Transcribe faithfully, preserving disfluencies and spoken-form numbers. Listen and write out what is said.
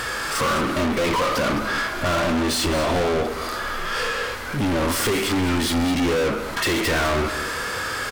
firm and bankrupt them. Uh, and this, you know, whole, you know, fake news media takedown